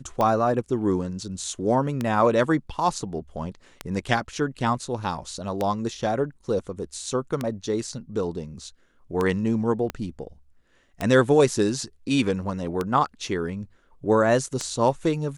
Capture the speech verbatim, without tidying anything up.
twilight of the ruins and swarming now at every possible point in the captured council house and along the shattered cliff of its circum-adjacent buildings, were innumerable people, and their voices, even when they were not cheering, were as the soughing of